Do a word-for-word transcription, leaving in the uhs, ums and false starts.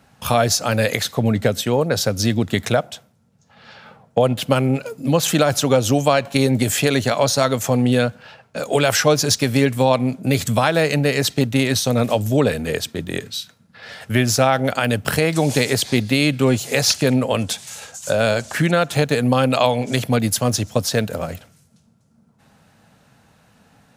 Preis eine Exkommunikation. Das hat sehr gut geklappt. Und man muss vielleicht sogar so weit gehen, gefährliche Aussage von mir, äh, Olaf Scholz ist gewählt worden, nicht weil er in der S P D ist, sondern obwohl er in der S P D ist. Will sagen, eine Prägung der S P D durch Esken und äh, Kühnert hätte in meinen Augen nicht mal die zwanzig Prozent erreicht.